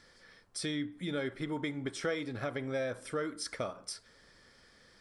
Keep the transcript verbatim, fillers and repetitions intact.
to, you know, people being betrayed and having their throats cut.